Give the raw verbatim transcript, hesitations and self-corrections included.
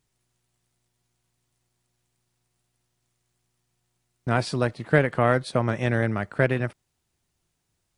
Now I selected credit card, so I'm going to enter in my credit information.